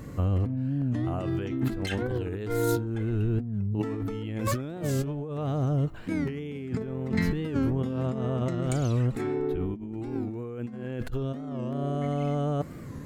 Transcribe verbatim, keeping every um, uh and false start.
avec tendresse. Reviens un soir et dans tes bras tout renaîtra.